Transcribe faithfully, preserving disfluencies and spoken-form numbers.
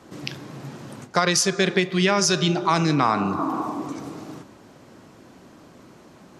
care se perpetuează din an în an.